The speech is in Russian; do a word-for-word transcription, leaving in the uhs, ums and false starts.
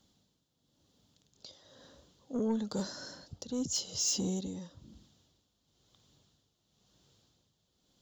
ольга третья серия